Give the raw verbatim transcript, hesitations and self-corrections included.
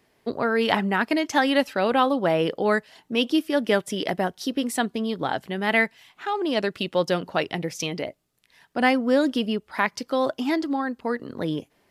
Don't worry, I'm not going to tell you to throw it all away or make you feel guilty about keeping something you love, no matter how many other people don't quite understand it. But I will give you practical and, more importantly,